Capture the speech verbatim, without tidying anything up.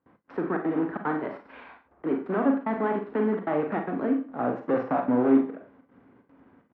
of random kindness. And it's not a bad way to spend the day, apparently. Uh, it's the best part of my week.